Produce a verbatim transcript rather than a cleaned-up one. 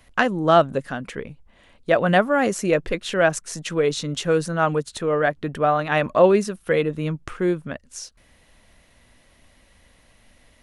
I love the country. Yet whenever I see a picturesque situation chosen on which to erect a dwelling, I am always afraid of the improvements.